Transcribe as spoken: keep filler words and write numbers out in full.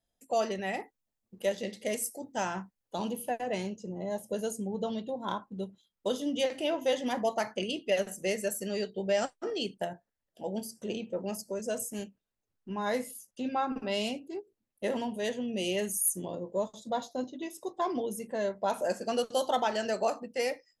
escolhe, né? O que a gente quer escutar. Tão diferente, né? As coisas mudam muito rápido. Hoje em dia, quem eu vejo mais botar clipe, às vezes, assim, no YouTube, é a Anitta. Alguns clipes, algumas coisas assim. Mas, ultimamente, eu não vejo mesmo. Eu gosto bastante de escutar música. Eu passo, assim, quando eu estou trabalhando, eu gosto de ter